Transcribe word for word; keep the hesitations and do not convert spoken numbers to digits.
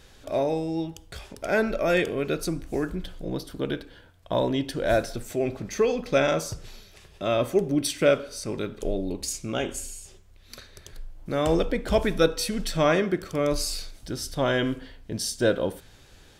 I'll, and I, oh, that's important, almost forgot it. I'll need to add the form control class uh, for Bootstrap so that it all looks nice. Now let me copy that two times, because this time instead of